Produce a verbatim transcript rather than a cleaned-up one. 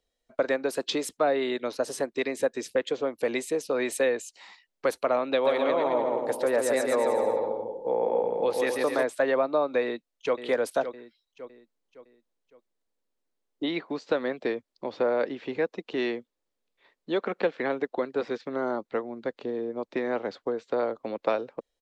perdiendo esa chispa y nos hace sentir insatisfechos o infelices, o dices, pues para dónde voy, ¿no? O qué estoy haciendo, o, o, o si esto me está llevando a donde yo quiero estar. Y justamente, o sea, y fíjate que yo creo que al final de cuentas es una pregunta que no tiene respuesta como tal.